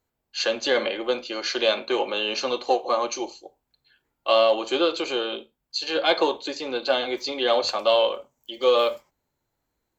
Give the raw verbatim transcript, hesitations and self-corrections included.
神借着每个问题和试炼对我们人生的拓宽和祝福。呃，我觉得就是其实 Echo 最近的这样一个经历让我想到一个